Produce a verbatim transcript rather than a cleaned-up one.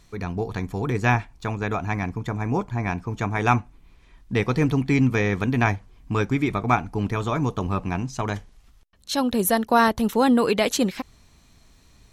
của Đảng bộ thành phố đề ra trong giai đoạn hai nghìn không trăm hai mươi mốt đến hai nghìn không trăm hai mươi lăm. Để có thêm thông tin về vấn đề này, mời quý vị và các bạn cùng theo dõi một tổng hợp ngắn sau đây. Trong thời gian qua, thành phố Hà Nội đã triển khai